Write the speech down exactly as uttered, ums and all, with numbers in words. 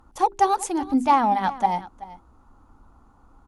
Stop dancing up and down out there.